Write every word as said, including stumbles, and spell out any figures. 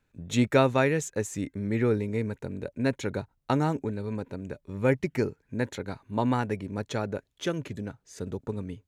ꯓꯤꯀꯥ virus ꯑꯁꯤ ꯃꯤꯔꯣꯜꯂꯤꯉꯩ ꯃꯇꯝꯗ ꯅꯠꯇ꯭ꯔꯒ ꯑꯉꯥꯡ ꯎꯟꯅꯕ ꯃꯇꯝꯗ ꯚꯔꯇꯤꯀꯦꯜ ꯅꯠꯇ꯭ꯔꯒ ꯃꯃꯥꯗꯒꯤ ꯃꯆꯥꯗ ꯆꯪꯈꯤꯗꯨꯅ ꯁꯟꯗꯣꯛꯄ ꯉꯝꯃꯤ꯫